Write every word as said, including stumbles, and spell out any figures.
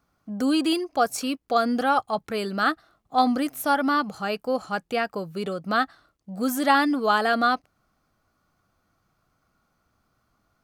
दुई दिनपछि पन्ध्र अप्रेलमा अमृतसरमा भएको हत्याको विरोधमा गुजरानवालामा